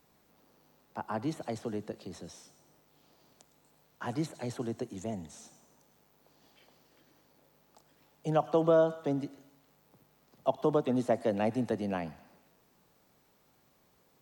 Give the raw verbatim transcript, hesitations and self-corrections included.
But are these isolated cases? Are these isolated events? In October twenty, October twenty-second, nineteen thirty-nine,